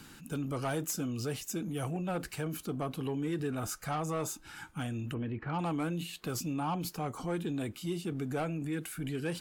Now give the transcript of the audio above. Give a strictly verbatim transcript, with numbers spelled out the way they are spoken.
Denn bereits im sechzehnten Jahrhundert kämpfte Bartolomé de las Casas, ein Dominikanermönch, dessen Namenstag heute in der Kirche begangen wird, für die